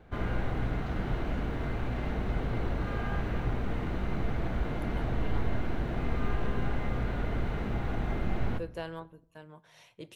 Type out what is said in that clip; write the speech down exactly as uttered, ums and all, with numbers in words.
Totalement, totalement. Et puis